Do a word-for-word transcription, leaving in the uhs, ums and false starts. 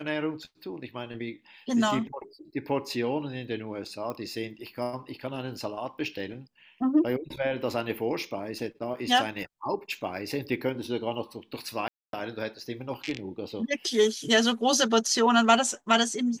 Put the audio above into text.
Ernährung zu tun. Ich meine, wie, genau. die, die Portionen in den U S A, die sind, ich kann, ich kann einen Salat bestellen. Mhm. Bei uns wäre das eine Vorspeise, da ist ja. eine Hauptspeise und die könntest du sogar noch durch, durch zwei teilen, du hättest immer noch genug. Also. Wirklich, ja, so große Portionen. War das, war das im,